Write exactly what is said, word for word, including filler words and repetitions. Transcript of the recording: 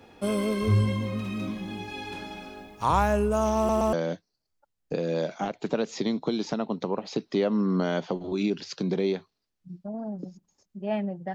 على قعدت ثلاث سنين كل سنة كنت بروح ست أيام في أبو قير اسكندرية. الله، جامد ده.